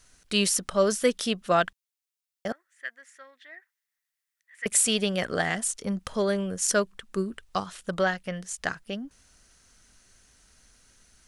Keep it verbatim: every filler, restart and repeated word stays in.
Do you suppose they keep vodka? Said the soldier, succeeding at last in pulling the soaked boot off the blackened stocking.